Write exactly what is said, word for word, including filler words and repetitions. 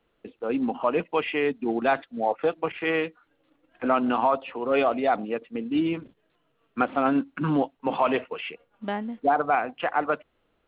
اسرائیل مخالف باشه، دولت موافق باشه، فلان نهاد شورای عالی امنیت ملی مثلا مخالف باشه. بله. در و... که البته